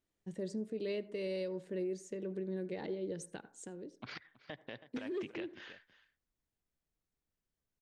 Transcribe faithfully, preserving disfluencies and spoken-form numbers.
Hacerse un filete o freírse lo primero que haya y ya está, ¿sabes? Práctica.